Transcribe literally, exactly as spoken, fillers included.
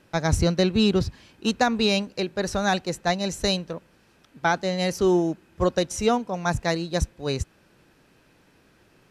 propagación del virus, y también el personal que está en el centro va a tener su protección con mascarillas puestas.